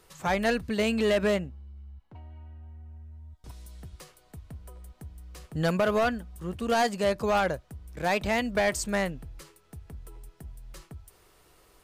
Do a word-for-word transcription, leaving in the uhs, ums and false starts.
Final playing eleven. Number one, Ruturaj Gaikwad, right hand batsman.